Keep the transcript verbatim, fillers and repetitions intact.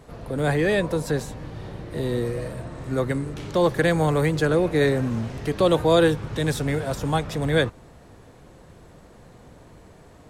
con nuevas ideas. Entonces, eh, lo que todos queremos los hinchas de la U, que, que todos los jugadores estén a su, a su máximo nivel.